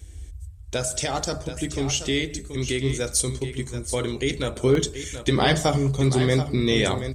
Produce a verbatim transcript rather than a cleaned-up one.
Das Theaterpublikum steht, im Gegensatz zum Publikum vor dem Rednerpult, dem einfachen Konsumenten näher.